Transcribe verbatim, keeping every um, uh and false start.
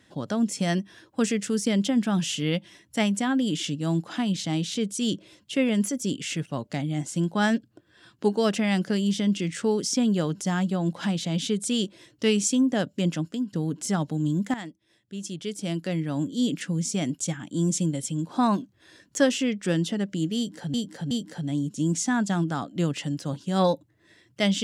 活动前或是出现症状时，在家里使用快筛试剂，确认自己是否感染新冠。不过，传染科医生指出，现有家用快筛试剂对新的变种病毒较不敏感，比起之前更容易出现假阴性的情况，测试准确的比例可能可能已经下降到六成左右。但是